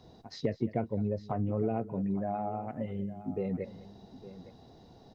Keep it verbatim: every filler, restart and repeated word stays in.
asiática, comida española, comida eh, de, de